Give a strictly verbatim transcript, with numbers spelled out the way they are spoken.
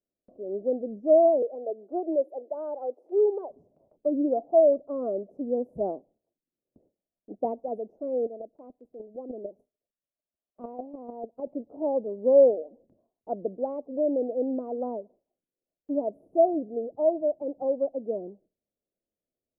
when the joy and the goodness of God are too much for you to hold on to yourself. In fact, as a trained and a practicing womanist, I have, I could call the roll of the black women in my life who have saved me over and over again.